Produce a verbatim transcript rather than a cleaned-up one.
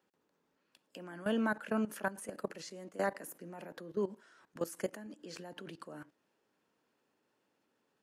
Emmanuel Macron Frantziako presidenteak azpimarratu du bozketan islaturikoa.